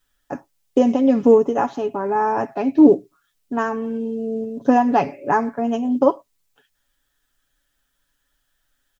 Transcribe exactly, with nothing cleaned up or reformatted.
tiền theo nhiệm vụ thì tao sẽ gọi là tranh thủ làm thời gian rảnh làm cái này càng tốt.